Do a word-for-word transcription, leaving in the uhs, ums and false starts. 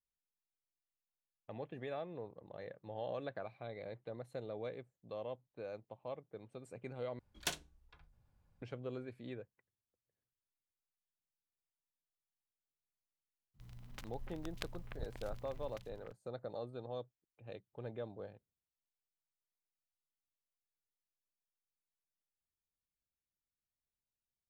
انا ما كنتش بعيد عنه. ما ما هو اقول لك على حاجه، يعني انت مثلا لو واقف ضربت انتحرت، المسدس اكيد هيقع، مش هيفضل لازق في ايدك. ممكن دي انت كنت سمعتها غلط يعني، بس انا كان قصدي ان هو هيكون جنبه يعني.